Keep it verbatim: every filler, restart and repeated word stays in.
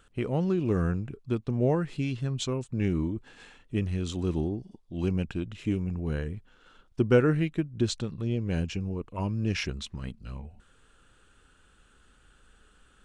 He only learned that the more he himself knew in his little, limited human way, the better he could distantly imagine what omniscience might know.